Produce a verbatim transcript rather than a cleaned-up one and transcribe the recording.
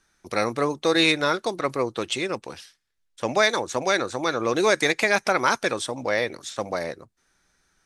Comprar un producto original, comprar un producto chino, pues. Son buenos, son buenos, son buenos. Lo único que tienes que gastar más, pero son buenos, son buenos.